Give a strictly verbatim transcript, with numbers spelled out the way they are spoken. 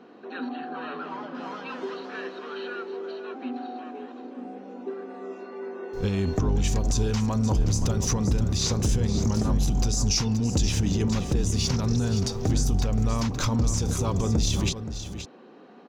детских кладов не упускай свой шанс вступить в свободу. Ey Bro, ich warte immer noch, bis dein Front endlich anfängt. Mein Namenszug ist schon mutig für jemand, der sich Nan nennt. Wie es zu deinem Namen kam, ist jetzt aber nicht wichtig.